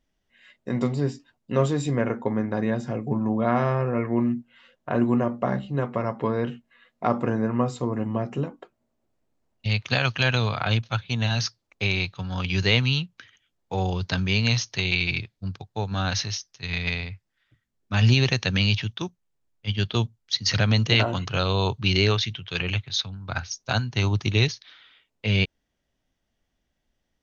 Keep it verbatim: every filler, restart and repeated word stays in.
Entonces, no sé si me recomendarías algún lugar, algún, alguna página para poder aprender más sobre MATLAB. Eh, claro, claro, hay páginas eh, como Udemy o también este un poco más este más libre también en YouTube. En YouTube, sinceramente, he Claro, encontrado videos y tutoriales que son bastante útiles.